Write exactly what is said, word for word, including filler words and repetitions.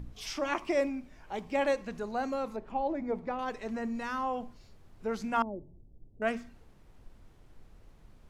tracking. I get it, the dilemma of the calling of God, and then now there's knives, right?